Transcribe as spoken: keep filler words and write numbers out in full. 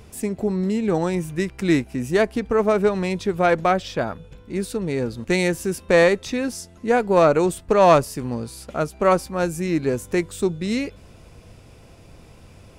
cinco milhões de cliques. E aqui provavelmente vai baixar. Isso mesmo. Tem esses patches. E agora, os próximos. As próximas ilhas. Tem que subir.